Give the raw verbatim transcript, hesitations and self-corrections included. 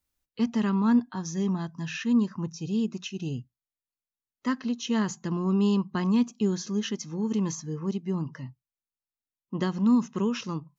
Это роман о взаимоотношениях матерей и дочерей. Так ли часто мы умеем понять и услышать вовремя своего ребенка? Давно, в прошлом,